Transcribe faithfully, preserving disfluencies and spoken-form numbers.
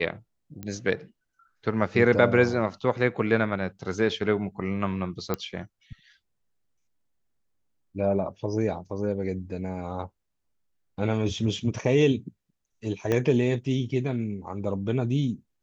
يعني بالنسبه لي. طول ما في انت باب رزق مفتوح، ليه كلنا ما نترزقش؟ ليه كلنا ما ننبسطش يعني؟ لا لا، فظيعة فظيعة بجد. انا انا مش مش متخيل الحاجات اللي هي بتيجي كده من عند ربنا دي.